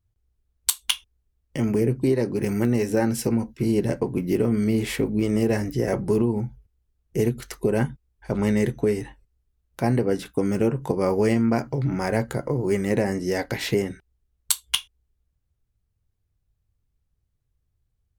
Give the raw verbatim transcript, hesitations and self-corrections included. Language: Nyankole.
Embwa erikwiragura erimu nezaanisa omupiira ogugire omu maisho gwine erangi ya bururu, erikutukura hamwe n'erikwera kandi bagikomire orukoba rw'embwa omu maraka orwine erangi ya kashenda.